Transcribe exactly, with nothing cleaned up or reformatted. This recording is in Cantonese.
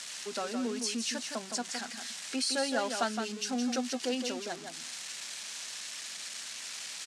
部隊每次出動執勤，必須有訓練充足的機組人員。